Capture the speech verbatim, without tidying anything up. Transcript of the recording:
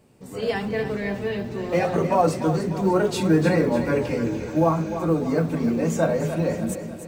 Sì, anche la coreografia del tour. E a proposito del tour ci vedremo perché il quattro di aprile sarai a Firenze.